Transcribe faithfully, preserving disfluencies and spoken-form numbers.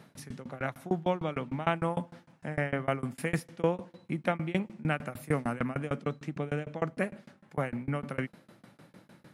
Se tocará fútbol, balonmano, eh, baloncesto y también natación, además de otros tipos de deportes, pues no tradicionales.